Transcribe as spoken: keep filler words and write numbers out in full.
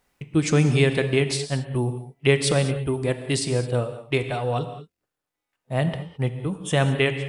need to showing here the dates and two dates, so I need to get this here the data all and need to same dates